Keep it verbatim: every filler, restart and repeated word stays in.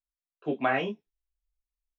ถูกไหม